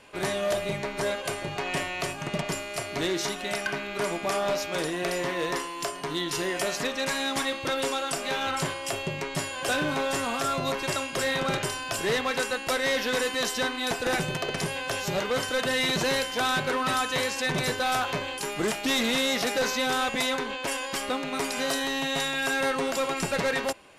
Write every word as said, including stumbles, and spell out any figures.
देशिकेन्द्र उपास्महे ईशेतस्य जनमणि प्रविमलं ज्ञानं तन्मोहमुचितं प्रेम प्रेम च तत्परेषु विरतिश्चन्यत्र सर्वत्र जयसेक्षा करुणा चैस्य नेता वृत्तिः शितस्यापि यं तं वन्दे नररूपवन्तकरिपम्